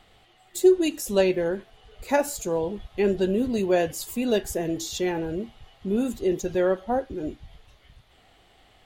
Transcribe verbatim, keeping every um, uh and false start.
Two weeks later, Kestrel and the newlyweds Felix and Shannon moved into their apartment.